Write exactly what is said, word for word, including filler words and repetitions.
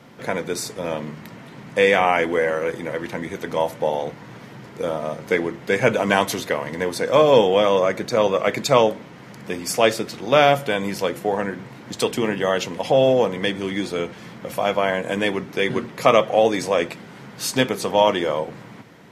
Kind of this um, A I where, you know, every time you hit the golf ball, uh, they would they had announcers going, and they would say, "Oh, well, I could tell that I could tell that he sliced it to the left, and he's like four hundred, he's still two hundred yards from the hole, and maybe he'll use a, a five iron." And they would they would cut up all these like snippets of audio